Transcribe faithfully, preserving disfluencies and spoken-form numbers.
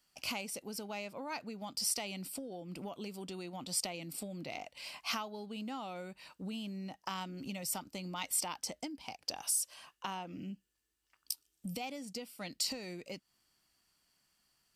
case, it was a way of, all right, we want to stay informed. What level do we want to stay informed at? How will we know when, um, you know, something might start to impact us? Um, that is different too. It